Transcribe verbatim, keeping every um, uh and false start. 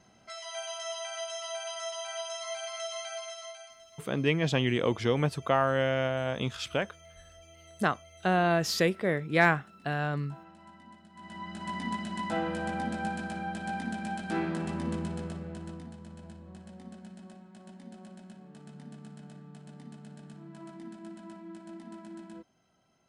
En dingen, zijn jullie ook zo met elkaar uh, in gesprek? Nou, uh, zeker, ja. Um...